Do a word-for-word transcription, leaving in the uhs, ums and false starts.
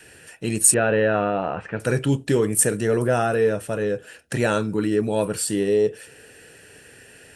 e iniziare a, a scartare tutti o iniziare a dialogare, a fare triangoli e muoversi